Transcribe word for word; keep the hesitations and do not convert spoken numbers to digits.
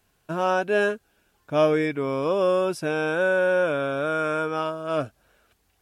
አደ ካዊዶ ሰባ